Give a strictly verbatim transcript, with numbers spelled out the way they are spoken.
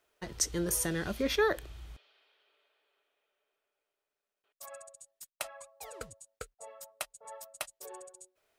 in the center of your shirt.